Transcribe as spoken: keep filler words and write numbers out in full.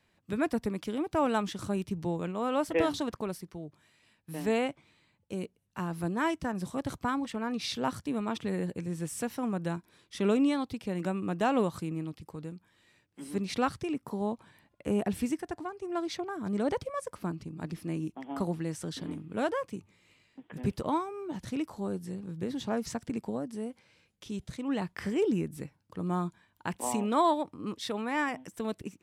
באמת, אתם מכירים את העולם שחייתי בו, אני לא, לא אספר עכשיו את כל הסיפור. וההבנה הייתה, אני זוכרת איך פעם ראשונה נשלחתי ממש לאיזה ספר מדע, שלא עניין אותי, כי אני גם מדע לא הכי עניין אותי קודם, ונשלחתי לקרוא על פיזיקת הקוונטים לראשונה. אני לא ידעתי מה זה קוונטים, עד לפני קרוב לעשר שנים. לא ידעתי. ופתאום להתחיל לקרוא את זה, ובאיזשהו שלב הפסקתי לקרוא את זה, כי התחילו להקריא לי את זה. כלומר, הצינור שומע, זאת אומרת,